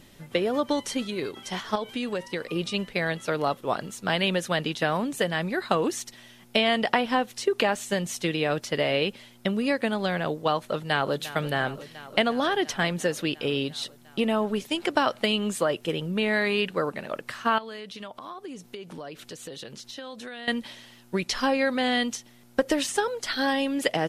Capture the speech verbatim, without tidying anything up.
available to you to help you with your aging parents or loved ones. My name is Wendy Jones, and I'm your host. And I have two guests in studio today, and we are going to learn a wealth of knowledge from them. And a lot of times as we age, you know, we think about things like getting married, where we're going to go to college, you know, all these big life decisions, children, retirement. But there's sometimes,